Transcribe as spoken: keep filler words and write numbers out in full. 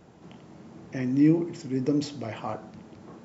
and knew its rhythms by heart.